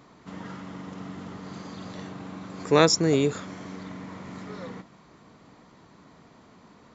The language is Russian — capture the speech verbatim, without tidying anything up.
классный их